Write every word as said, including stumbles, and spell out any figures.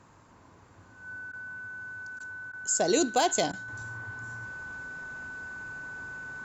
салют батя